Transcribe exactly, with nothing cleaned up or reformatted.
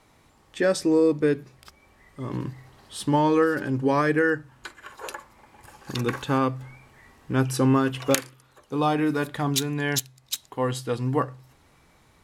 just a little bit um, smaller and wider on the top, not so much, but the lighter that comes in there of course doesn't work.